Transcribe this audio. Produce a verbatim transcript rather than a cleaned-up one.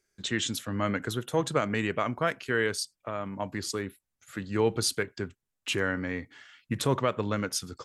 institutions for a moment, because we've talked about media, but I'm quite curious, um, obviously, for your perspective, Jeremy. You talk about the limits of the